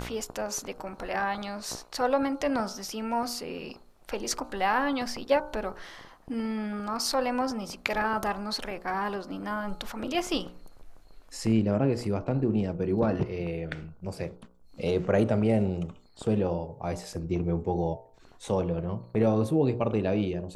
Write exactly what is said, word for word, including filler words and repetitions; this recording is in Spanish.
fiestas de cumpleaños. Solamente nos decimos eh, feliz cumpleaños y ya, pero mm, no solemos ni siquiera darnos regalos ni nada. ¿En tu familia sí? Sí, la verdad que sí, bastante unida, pero igual, eh, no sé, eh, por ahí también suelo a veces sentirme un poco solo, ¿no? Pero supongo que es parte de la vida, no